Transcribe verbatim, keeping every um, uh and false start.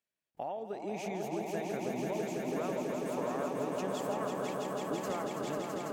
All the issues we think are the most relevant for our region's farmers, we try to present